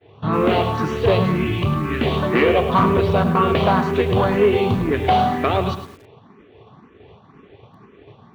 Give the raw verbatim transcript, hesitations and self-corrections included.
I love to stay in a pompous and bombastic way.